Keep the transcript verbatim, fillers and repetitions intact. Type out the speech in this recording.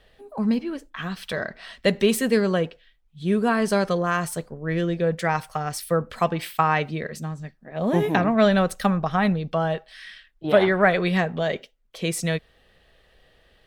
or maybe it was after, that basically they were like, you guys are the last like really good draft class for probably five years. And I was like, really? Mm-hmm. I don't really know what's coming behind me, but, yeah. but you're right. We had like Casey No.